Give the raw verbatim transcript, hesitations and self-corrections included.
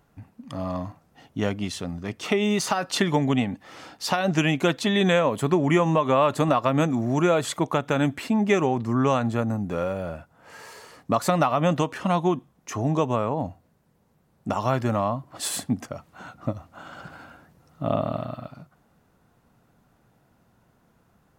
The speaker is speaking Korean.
어, 이야기 있었는데 케이 사칠공구 님 사연 들으니까 찔리네요. 저도 우리 엄마가 저 나가면 우울해하실 것 같다는 핑계로 눌러 앉았는데 막상 나가면 더 편하고 좋은가 봐요. 나가야 되나 싶습니다. 아,